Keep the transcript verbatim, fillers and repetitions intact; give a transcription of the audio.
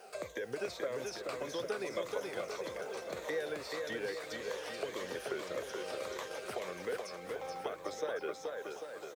Der Mittelstand und Unternehmer-Podcast. Ehrlich, direkt, direkt und ungefiltert. Von und mit Markus Seidel.